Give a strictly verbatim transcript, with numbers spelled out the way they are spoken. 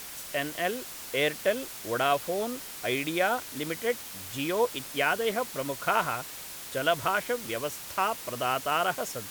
As N L, Airtel, Vodafone idea limited, जियो इत्यादयः प्रमुखाः चलभाषव्यवस्थाप्रदातारः सन्ति।